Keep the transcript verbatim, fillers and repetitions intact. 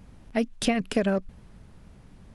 I can't get up.